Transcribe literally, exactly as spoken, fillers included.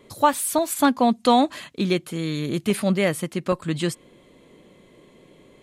trois cent cinquante ans. Il était, était fondé à cette époque le diocèse